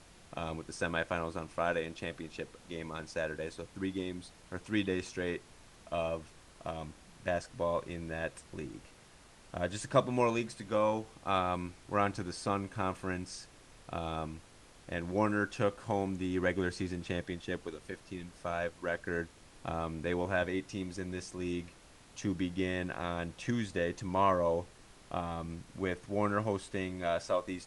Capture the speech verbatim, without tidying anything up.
um, with the semifinals on Friday and championship game on Saturday. So three games or three days straight of um, basketball in that league. Uh, just a couple more leagues to go. Um, we're on to the Sun Conference, um, and Warner took home the regular season championship with a fifteen and five record. Um, they will have eight teams in this league to begin on Tuesday, tomorrow, um, with Warner hosting uh, Southeast